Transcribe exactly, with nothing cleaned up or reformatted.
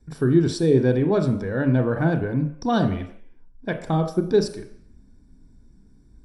For you to say that he wasn't there and never had been, blimey, that cop's the biscuit.